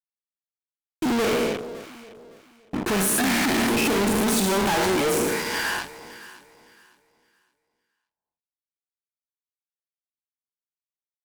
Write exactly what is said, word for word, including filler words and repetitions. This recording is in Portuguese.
Pois, eu tenho força de vontade mesmo.